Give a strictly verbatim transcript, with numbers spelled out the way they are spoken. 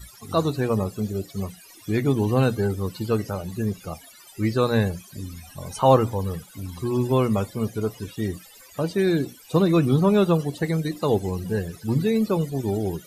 아까도 제가 말씀드렸지만 외교 노선에 대해서 지적이 잘 안 되니까 의전에 음. 어, 사활을 거는 음. 그걸 말씀을 드렸듯이 사실 저는 이건 윤석열 정부 책임도 있다고 보는데 문재인 정부도